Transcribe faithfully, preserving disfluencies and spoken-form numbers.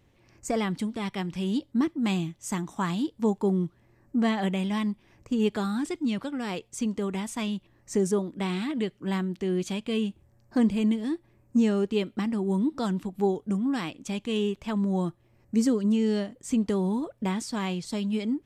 sẽ làm chúng ta cảm thấy mát mẻ, sảng khoái vô cùng. Và ở Đài Loan thì có rất nhiều các loại sinh tố đá xay sử dụng đá được làm từ trái cây. Hơn thế nữa, nhiều tiệm bán đồ uống còn phục vụ đúng loại trái cây theo mùa. Ví dụ như sinh tố đá xoài xoay nhuyễn